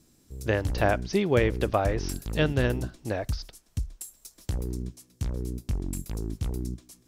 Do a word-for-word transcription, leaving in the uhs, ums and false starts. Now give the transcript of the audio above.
Then tap Z-Wave device and then Next.